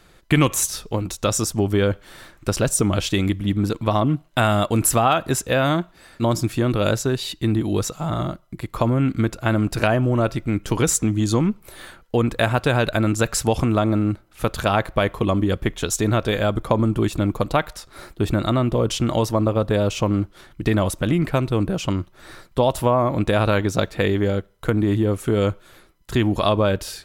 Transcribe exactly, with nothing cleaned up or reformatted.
genutzt. Und das ist, wo wir das letzte Mal stehen geblieben waren. Äh, und zwar ist er neunzehnhundertvierunddreißig in die U S A gekommen mit einem dreimonatigen Touristenvisum. Und er hatte halt einen sechs Wochen langen Vertrag bei Columbia Pictures. Den hatte er bekommen durch einen Kontakt, durch einen anderen deutschen Auswanderer, der schon, mit dem er aus Berlin kannte und der schon dort war. Und der hat halt gesagt, hey, wir können dir hier für Drehbucharbeit